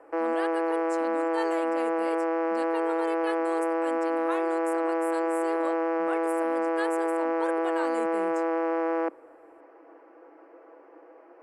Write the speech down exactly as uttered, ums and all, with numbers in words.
हमरा तखन छगुन्ता लागि जाइत अछि जखन हमर एकटा दोस्त अनचिन्हार लोकसभक सङ्ग सेहो बड्ड सहजतासँ सम्पर्क बना लैत अछि।